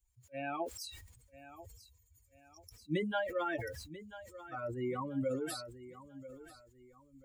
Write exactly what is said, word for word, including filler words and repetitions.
Out, out, out. Midnight Rider, Midnight Rider, by the Allman Brothers, by the Allman Brothers, by the Allman Brothers.